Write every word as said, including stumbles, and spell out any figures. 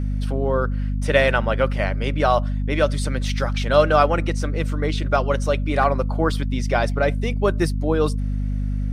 for today, and I'm like, okay, maybe I'll maybe I'll do some instruction. Oh no, I want to get some information about what it's like being out on the course with these guys. But I think what this boils